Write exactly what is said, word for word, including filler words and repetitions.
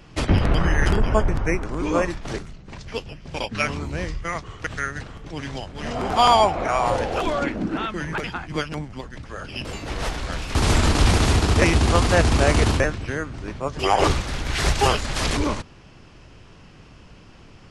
Who the fuck is big? Who lighted stick? Shut the fuck up. That's me. What do you want? What do you want? Oh god. You guys, you guys know who's fucking crashing. Yeah, you smell that faggot Ben's germs. They fucking...